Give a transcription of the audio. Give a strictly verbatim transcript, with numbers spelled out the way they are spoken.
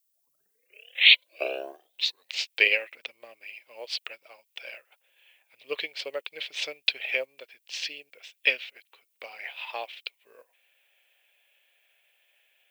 arms and stared at the money all spread out there, and looking so magnificent to him that it seemed as if it could buy half the world.